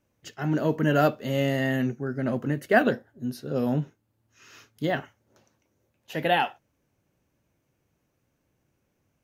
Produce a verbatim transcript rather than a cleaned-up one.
I'm going to open it up and we're going to open it together. And so, yeah, check it out.